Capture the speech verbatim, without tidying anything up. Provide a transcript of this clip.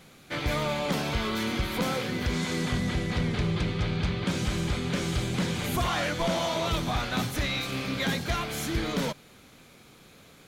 Fireball of nothing, I got you.